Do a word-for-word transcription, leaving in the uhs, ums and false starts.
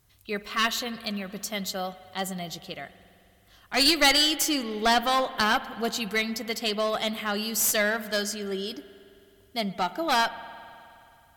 your passion, and your potential as an educator. Are you ready to level up what you bring to the table and how you serve those you lead? Then buckle up,